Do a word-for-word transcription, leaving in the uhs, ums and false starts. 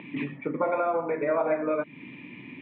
చుట్టుపక్కల ఉండే దేవాలయంలో